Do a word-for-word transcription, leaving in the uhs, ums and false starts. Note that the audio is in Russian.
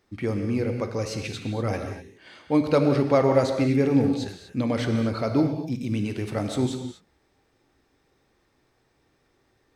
чемпион мира по классическому ралли. Он к тому же пару раз перевернулся, но машина на ходу и именитый француз